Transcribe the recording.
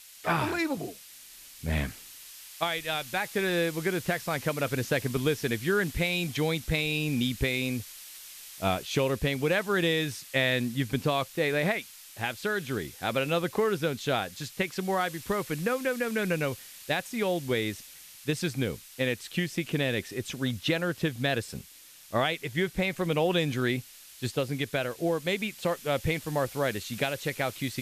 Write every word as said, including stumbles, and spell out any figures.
Unbelievable. Man. All right, uh, back to the, we'll go to the text line coming up in a second. But listen, if you're in pain, joint pain, knee pain, uh, shoulder pain, whatever it is, and you've been talked today, like, hey, have surgery. How about another cortisone shot? Just take some more ibuprofen. No, no, no, no, no, no. That's the old ways. This is new, and it's Q C Kinetics. It's regenerative medicine. All right? If you have pain from an old injury, just doesn't get better, or maybe it's uh, pain from arthritis, you got to check out Q C